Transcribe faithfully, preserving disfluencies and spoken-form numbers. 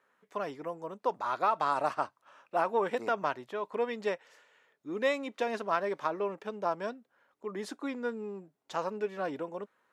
나 이런 거는 또 막아봐라 라고 했단 예. 말이죠. 그러면 이제 은행 입장에서 만약에 반론을 편다면 그 리스크 있는 자산들이나 이런 거는